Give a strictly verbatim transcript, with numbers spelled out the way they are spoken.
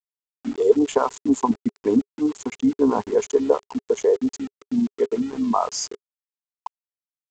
Die Eigenschaften von Pigmenten verschiedener Hersteller unterscheiden sich in geringem Maße.